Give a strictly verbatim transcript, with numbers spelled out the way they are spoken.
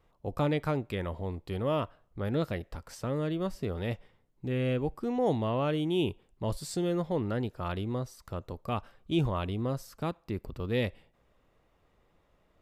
お金関係の本っていうのは、まあ、世の中にたくさんありますよね。で、僕も周りに、まあ、おすすめの本何かありますかとか、いい本ありますかっていうことで、